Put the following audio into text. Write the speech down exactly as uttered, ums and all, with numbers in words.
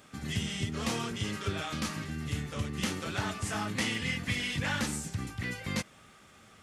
Dito, dito lang, dito, dito lang sa Pilipinas.